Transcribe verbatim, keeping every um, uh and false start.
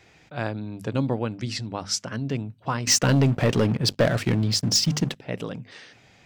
Um, the number one reason while standing, why standing pedaling is better for your knees than seated pedaling.